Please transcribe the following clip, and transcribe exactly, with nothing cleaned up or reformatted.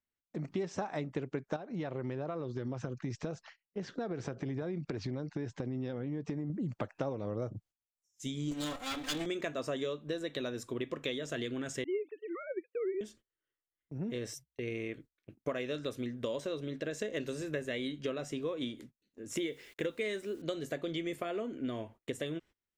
empieza a interpretar y a remedar a los demás artistas. Es una versatilidad impresionante de esta niña. A mí me tiene impactado, la verdad. Sí, no, a, a mí me encanta. O sea, yo desde que la descubrí, porque ella salía en una serie uh-huh. este, por ahí del dos mil doce, dos mil trece. Entonces desde ahí yo la sigo y sí, creo que es donde está con Jimmy Fallon. No, que está en